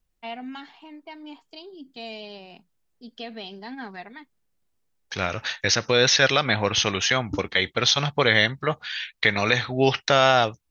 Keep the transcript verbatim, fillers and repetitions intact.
traer más gente a mi stream y que, y que vengan a verme. Claro, esa puede ser la mejor solución, porque hay personas, por ejemplo, que no les gusta